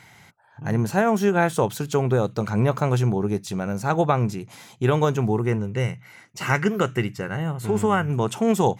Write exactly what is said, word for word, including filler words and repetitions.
아니면 사형 수익을 할 수 없을 정도의 어떤 강력한 것이 모르겠지만은 사고 방지 이런 건 좀 모르겠는데 작은 것들 있잖아요. 소소한 뭐 청소